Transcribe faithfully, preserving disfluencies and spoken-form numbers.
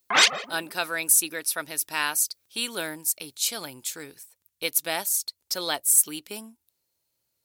Uncovering secrets from his past, he learns a chilling truth. It's best to let sleeping